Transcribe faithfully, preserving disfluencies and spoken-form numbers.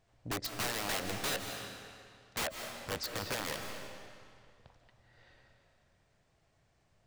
be explaining that in a bit, but let's continue.